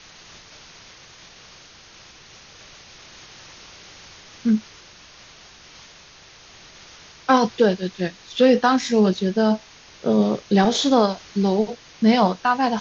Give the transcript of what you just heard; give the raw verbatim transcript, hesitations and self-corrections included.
嗯。啊，对对对，所以当时我觉得，呃，辽师的楼没有大外的